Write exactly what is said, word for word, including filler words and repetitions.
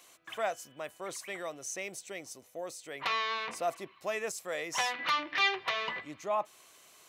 frets with my first finger on the same string, so fourth string. So after you play this phrase, you drop